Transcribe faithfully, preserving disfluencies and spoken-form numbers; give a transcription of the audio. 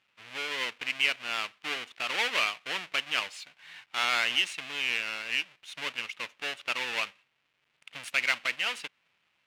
в примерно пол второго он поднялся. А если мы смотрим, что в пол второго Инстаграм поднялся,